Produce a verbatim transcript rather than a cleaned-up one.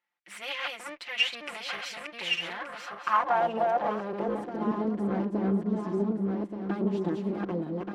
Sehr unterschiedliche Südländer, aber in der Stadt für alle.